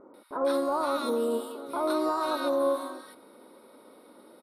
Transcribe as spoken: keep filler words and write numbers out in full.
Allahu, Allahu.